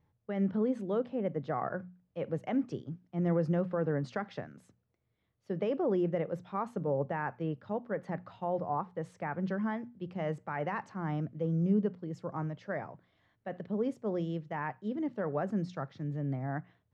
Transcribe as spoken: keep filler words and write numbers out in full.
When police located the jar, it was empty and there was no further instructions. So they believe that it was possible that the culprits had called off this scavenger hunt because by that time they knew the police were on the trail. But the police believe that even if there was instructions in there,